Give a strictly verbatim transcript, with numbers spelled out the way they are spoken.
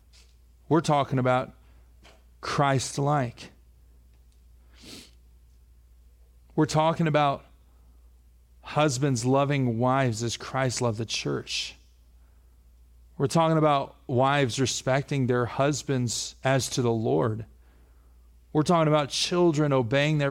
We're talking about Christ-like. We're talking about husbands loving wives as Christ loved the church. We're talking about wives respecting their husbands as to the Lord. We're talking about children obeying their